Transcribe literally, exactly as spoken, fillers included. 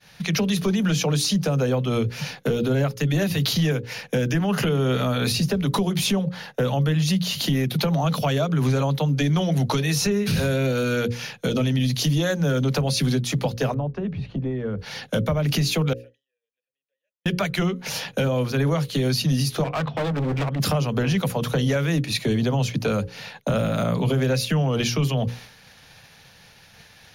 qui est toujours disponible sur le site hein, d'ailleurs de, euh, de la R T B F et qui euh, démontre le un système de corruption euh, en Belgique qui est totalement incroyable. Vous allez entendre des noms que vous connaissez euh, dans les minutes qui viennent, notamment si vous êtes supporter nantais, puisqu'il est euh, pas mal question de la... Mais pas que. Alors, vous allez voir qu'il y a aussi des histoires incroyables au niveau de l'arbitrage en Belgique. Enfin, en tout cas, il y avait, puisque évidemment, suite à, à, aux révélations, les choses ont